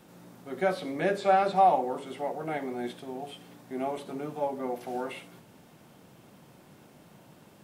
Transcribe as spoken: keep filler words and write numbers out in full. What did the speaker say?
We've got some mid-size haulers, is what we're naming these tools. You notice the new logo for us.